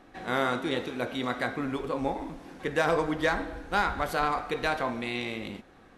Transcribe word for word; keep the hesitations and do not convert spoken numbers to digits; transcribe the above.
Ha, tu yang tu lelaki makan keluluk semua. Kedah orang bujang. Nah, pasal kedah comel.